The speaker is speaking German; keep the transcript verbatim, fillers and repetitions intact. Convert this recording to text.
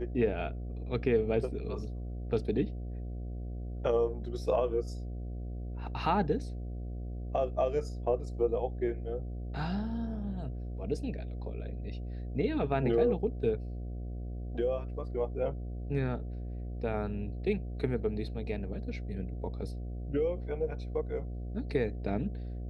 Ja, okay, weißt du, was, was bin ich? Ähm, du bist Ares. H- Hades? Ar Ares, Hades würde auch gehen, ne? Ah, boah, das ist ein geiler Call eigentlich. Nee, aber war eine geile Ja, Runde. ja, hat Spaß gemacht, ja. Ja, dann Ding, können wir beim nächsten Mal gerne weiterspielen, wenn du Bock hast. Ja, gerne, hätte ich Bock, ja. Okay, dann